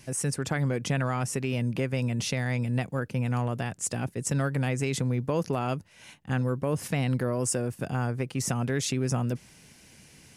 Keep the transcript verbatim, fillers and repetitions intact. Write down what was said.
since we're talking about generosity and giving and sharing and networking and all of that stuff, it's an organization we both love, and we're both fangirls of uh, Vicki Saunders. She was on the